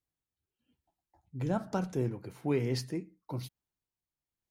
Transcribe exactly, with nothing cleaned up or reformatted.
Gran parte de lo que fue este constituye